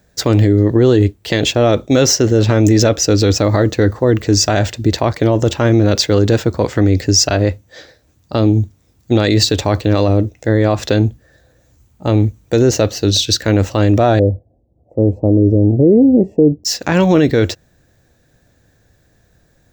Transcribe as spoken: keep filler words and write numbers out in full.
Someone who really can't shut up. Most of the time, these episodes are so hard to record because I have to be talking all the time, and that's really difficult for me because I, um, I'm not used to talking out loud very often. Um, but this episode's just kind of flying by for some reason. Maybe I should... I don't want to go to...